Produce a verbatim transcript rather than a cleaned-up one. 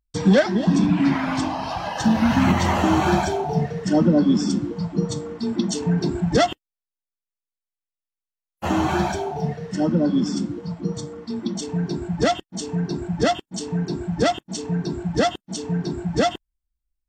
Yep. Something like this. Yep. Something like this. Yep. Yep. Yep. Yep. Yep.